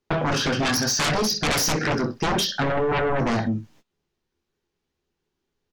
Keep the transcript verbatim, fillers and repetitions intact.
recursos necessaris per a ser productius en un món modern.